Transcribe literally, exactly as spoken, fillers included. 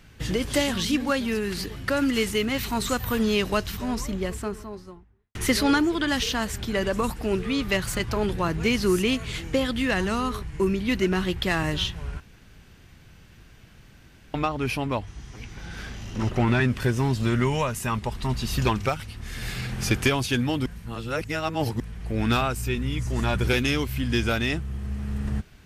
Des terres giboyeuses, comme les aimait François Ier, roi de France il y a cinq cents ans. C'est son amour de la chasse qui l'a d'abord conduit vers cet endroit désolé, perdu alors au milieu des marécages. En mare de Chambord. Donc on a une présence de l'eau assez importante ici dans le parc. C'était anciennement de un lac qu'on a assaini, qu'on a drainé au fil des années.